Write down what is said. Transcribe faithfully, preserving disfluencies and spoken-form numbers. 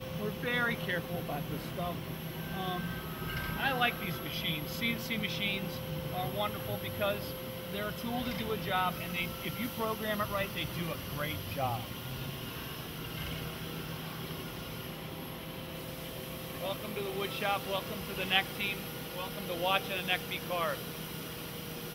We're very careful about this stuff. Um, I like these machines. C N C machines are wonderful because they're a tool to do a job, and they, if you program it right, they do a great job. Welcome to the wood shop. Welcome to the Neck team. Welcome to watching a Neck be carved.